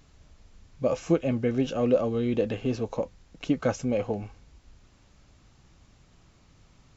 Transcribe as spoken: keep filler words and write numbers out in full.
but food and beverage outlets are worried that the haze will keep customers at home